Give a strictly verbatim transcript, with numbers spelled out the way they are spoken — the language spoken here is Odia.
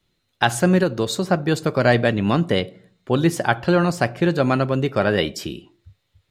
ଆସାମୀର ଦୋଷ ସାବ୍ୟସ୍ତ କରାଇବା ନିମନ୍ତେ ପୋଲିସ ଆଠ ଜଣ ସାକ୍ଷୀର ଜମାନବନ୍ଦୀ କରାଯାଇଛି ।